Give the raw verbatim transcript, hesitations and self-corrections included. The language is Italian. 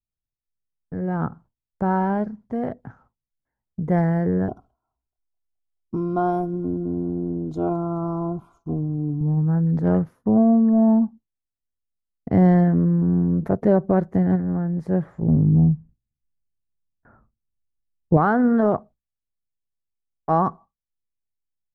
la parte del mangiafumo, mangiafumo, ehm, fate la parte nel mangiafumo. Quando ho